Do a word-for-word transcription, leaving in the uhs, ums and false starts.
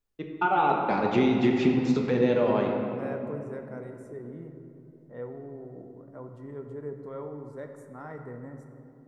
Parado, cara, de, de filme de super-herói. É, pois é, cara, esse aí é o, é o, di- o diretor, é o Zack Snyder, né?